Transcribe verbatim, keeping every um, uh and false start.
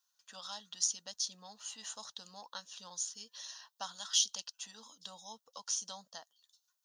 L'architecture de ces bâtiments fut fortement influencée par l'architecture d'Europe occidentale.